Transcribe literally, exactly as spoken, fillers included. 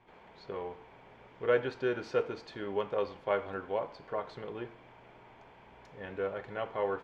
So what I just did is set this to one thousand five hundred watts approximately, and uh, I can now power